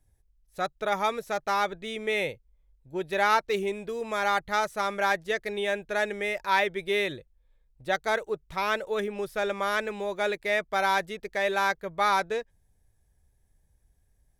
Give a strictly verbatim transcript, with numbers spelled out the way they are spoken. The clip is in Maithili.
सत्रहम शताब्दीमे, गुजरात हिन्दू मराठा साम्राज्यक नियन्त्रणमे आबि गेल, जकर उत्थान ओहि मुसलमान मोगलकेँ पराजित कयलाक बाद।